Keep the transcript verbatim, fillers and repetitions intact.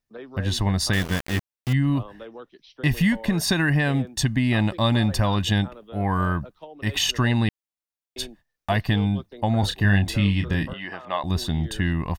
I just want to say that if you if you consider him to be an unintelligent or extremely, I can almost guarantee that you have not listened to a